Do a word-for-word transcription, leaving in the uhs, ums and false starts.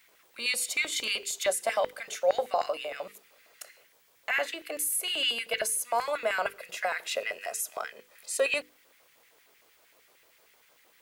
We use two sheets just to help control volume. As you can see, you get a small amount of contraction in this one. So you